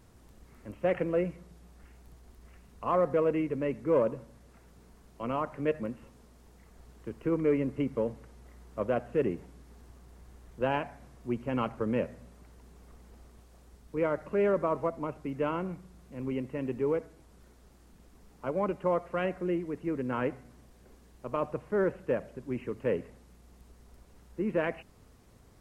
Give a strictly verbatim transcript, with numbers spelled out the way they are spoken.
And secondly, our ability to make good on our commitments to two million people of that city. That we cannot permit. We are clear about what must be done, and we intend to do it. I want to talk frankly with you tonight about the first steps that we shall take. These actions